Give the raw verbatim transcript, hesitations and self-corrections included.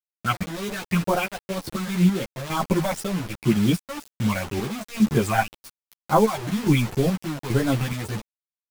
Na primeira temporada, após a pandemia, com a aprovação de turistas, moradores e empresários. Ao abrir o encontro, o governador em exercício